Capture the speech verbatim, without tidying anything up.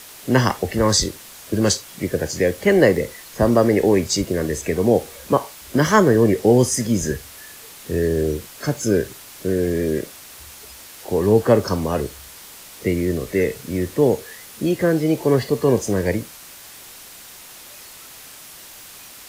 那覇、沖縄市、うるま市という形で、県内でさんばんめに多い地域なんですけども、まあ、那覇のように多すぎず、かつ、こう、ローカル感もあるっていうので言うと、いい感じにこの人とのつながり、